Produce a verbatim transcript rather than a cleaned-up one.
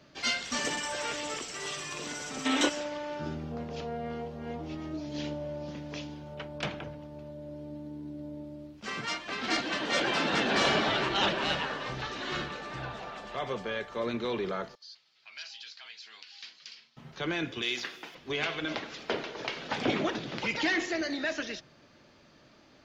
Papa Bear calling Goldilocks. A message is coming through. Come in, please. We have an... What? You can't send any messages.